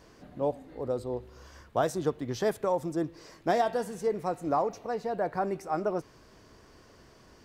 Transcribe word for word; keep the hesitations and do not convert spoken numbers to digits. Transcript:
noch oder so. Weiß nicht, ob die Geschäfte offen sind. Naja, das ist jedenfalls ein Lautsprecher, der kann nichts anderes.